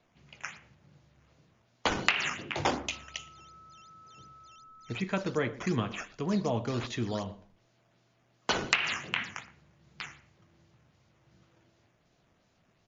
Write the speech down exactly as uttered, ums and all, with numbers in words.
If you cut the brake too much, the wing ball goes too low.